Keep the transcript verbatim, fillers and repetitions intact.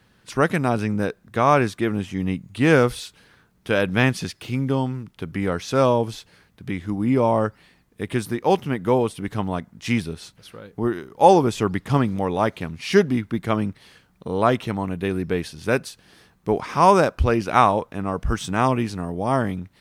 It's recognizing that God has given us unique gifts to advance His kingdom, to be ourselves, to be who we are, because the ultimate goal is to become like Jesus. That's right. We're, all of us are becoming more like Him, should be becoming like Him on a daily basis. That's, but how that plays out in our personalities and our wiring,